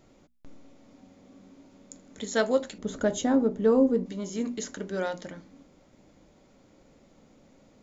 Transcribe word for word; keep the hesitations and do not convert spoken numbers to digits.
При заводке пускача выплевывает бензин из карбюратора.